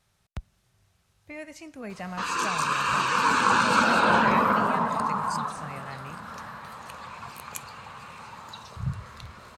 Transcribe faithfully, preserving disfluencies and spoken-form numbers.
Be oeddet ti'n dweud am Awstralia? Ni am ychydig o wythnosau eleni.